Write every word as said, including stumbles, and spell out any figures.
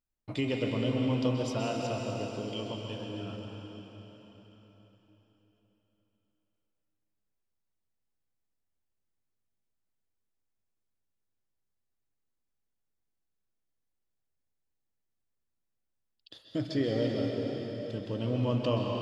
Aquí que te ponen un montón de salsa para que tú lo combines. Sí, es verdad. Te ponen un montón.